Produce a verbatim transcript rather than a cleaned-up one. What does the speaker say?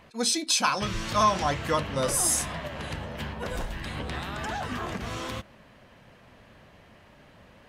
Was she challenged? Oh my goodness.